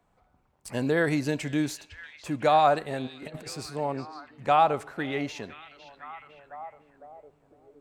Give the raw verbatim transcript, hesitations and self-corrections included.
And there he's introduced to God, and the emphasis is on God of creation.